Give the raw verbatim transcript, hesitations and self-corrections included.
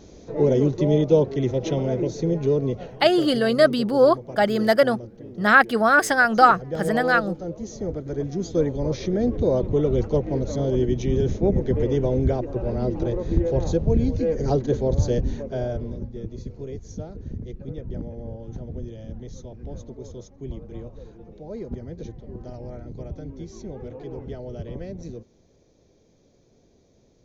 Ora gli ultimi ritocchi li facciamo nei prossimi giorni. Aigi loina bibu karim nagano. Nahaki wang sangang do fazana ngangu. Tantissimo per dare il giusto riconoscimento a quello che è il Corpo Nazionale dei Vigili del Fuoco, che vedeva un gap con altre forze politiche, altre forze ehm, di, di sicurezza, e quindi abbiamo, diciamo, come dire, messo a posto questo squilibrio. Poi ovviamente c'è da lavorare ancora tantissimo perché dobbiamo dare i mezzi.